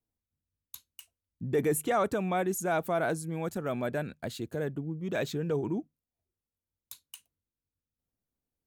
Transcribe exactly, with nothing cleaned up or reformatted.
Da gaske a watan Maris za a fara azumin watan Ramadan a shekarar dubu biyu da ashirin da hudu?